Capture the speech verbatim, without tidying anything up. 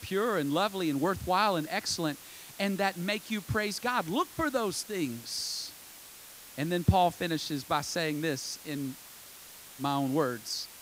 pure and lovely and worthwhile and excellent and that make you praise God. Look for those things. And then Paul finishes by saying this in my own words.